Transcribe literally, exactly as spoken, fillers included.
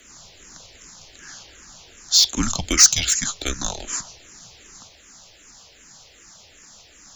сколько башкирских каналов